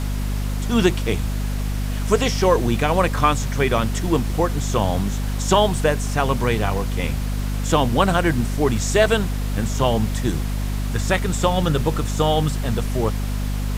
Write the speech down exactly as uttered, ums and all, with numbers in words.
to the King. For this short week, I want to concentrate on two important psalms, psalms that celebrate our King. Psalm one forty-seven and Psalm two, the second psalm in the book of Psalms and the fourth